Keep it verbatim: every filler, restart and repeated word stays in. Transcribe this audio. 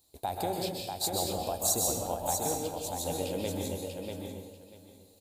Package, sinon je ne peux pas tisser votre package, ça n'avait jamais vu, jamais vu.